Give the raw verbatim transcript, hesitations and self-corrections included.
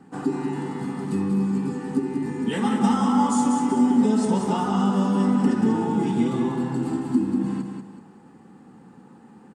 Levantamos un mundo desfocado entre tú y yo.